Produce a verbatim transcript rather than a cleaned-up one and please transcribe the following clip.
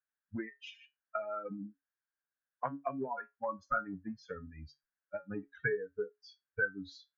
which, um, unlike my understanding of these ceremonies, uh, made it clear that there was